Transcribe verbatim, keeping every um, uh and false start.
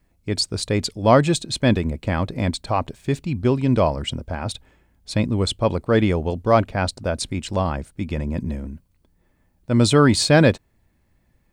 It's the state's largest spending account and topped fifty billion dollars in the past. Saint Louis Public Radio will broadcast that speech live beginning at noon. The Missouri Senate